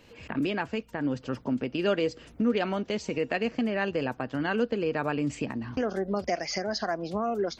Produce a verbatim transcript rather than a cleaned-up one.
También afecta a nuestros competidores. Nuria Montes, secretaria general de la patronal hotelera valenciana. Los ritmos de reservas ahora mismo los